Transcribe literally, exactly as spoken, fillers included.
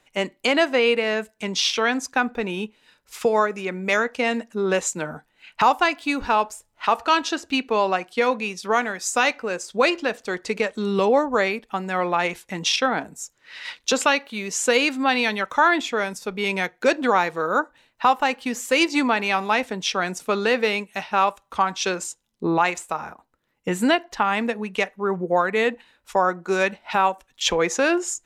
an innovative insurance company for the American listener. Health I Q helps health-conscious people like yogis, runners, cyclists, weightlifters to get lower rate on their life insurance. Just like you save money on your car insurance for being a good driver, Health I Q saves you money on life insurance for living a health-conscious lifestyle. Isn't it time that we get rewarded for our good health choices?